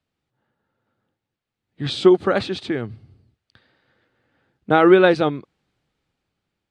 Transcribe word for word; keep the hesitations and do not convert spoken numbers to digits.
You're so precious to him. Now I realize I'm